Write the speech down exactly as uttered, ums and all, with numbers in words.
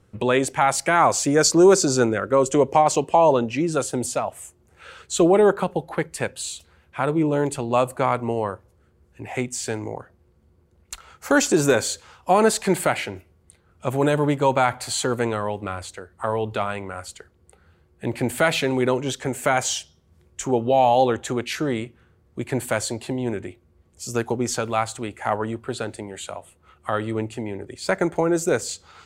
Blaise Pascal, C S Lewis is in there, goes to Apostle Paul and Jesus himself. So what are a couple quick tips? How do we learn to love God more and hate sin more? First is this, honest confession of whenever we go back to serving our old master, our old dying master. In confession, we don't just confess to a wall or to a tree, we confess in community. This is like what we said last week. How are you presenting yourself? Are you in community? Second point is this,